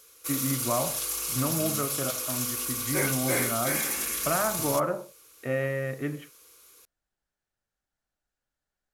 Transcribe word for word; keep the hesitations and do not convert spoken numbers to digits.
igual, não houve alteração de pedido, não houve nada. Para agora, é, eles